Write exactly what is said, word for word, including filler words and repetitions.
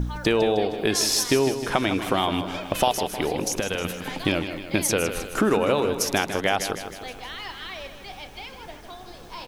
still is still coming from a fossil fuel instead of, you know, instead of crude oil, it's natural gas or